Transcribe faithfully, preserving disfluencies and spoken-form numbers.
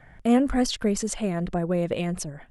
Anne pressed Grace's hand by way of answer.